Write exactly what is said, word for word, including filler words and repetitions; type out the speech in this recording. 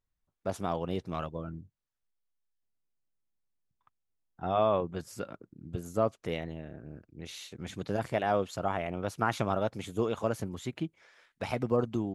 بسمع اغنيه مهرجان. اه بز... بالظبط يعني. مش مش متدخل قوي بصراحه، يعني ما بسمعش مهرجانات، مش ذوقي خالص الموسيقي. بحب برضو